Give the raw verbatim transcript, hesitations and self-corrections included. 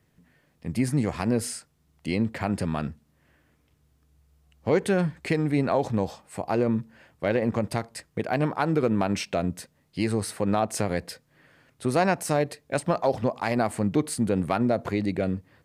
Denn diesen Johannes, den kannte man. Heute kennen wir ihn auch noch, vor allem, weil er in Kontakt mit einem anderen Mann stand, Jesus von Nazareth. Zu seiner Zeit erstmal auch nur einer von Dutzenden Wanderpredigern,